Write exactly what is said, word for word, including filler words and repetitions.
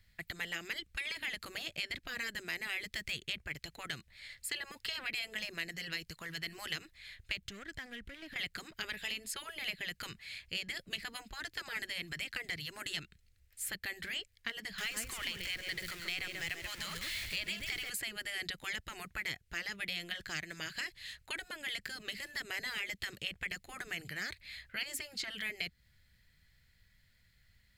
மட்டுமல்லாமல் பிள்ளைகளுக்குமே எதிர்பாராத மன அழுத்தத்தை ஏற்படுத்தக்கூடும். சில முக்கிய விடயங்களை மனதில் வைத்துக் கொள்வதன் மூலம் பெற்றோர் தங்கள் பிள்ளைகளுக்கும் அவர்களின் சூழ்நிலைகளுக்கும் எது மிகவும் பொருத்தமானது என்பதை கண்டறிய முடியும். செகண்டரி அல்லது ஹை ஸ்கூலை தேர்ந்தெடுக்கும் நேரம் வரும்போது எதை தெரிவு செய்வது என்ற குழப்பம் உட்பட பல விடயங்கள் காரணமாக குடும்பங்களுக்கு மிகுந்த மன அழுத்தம் ஏற்படக்கூடும் என்கிறார் ரைசிங் சில்ட்ரன் நெட்